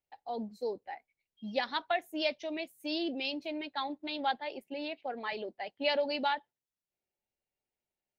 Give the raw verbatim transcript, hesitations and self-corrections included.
Oxo होता है। यहाँ पर सी एच ओ में सी मेन चेन में काउंट नहीं हुआ था, इसलिए ये फॉर्माइल होता है। क्लियर हो गई बात?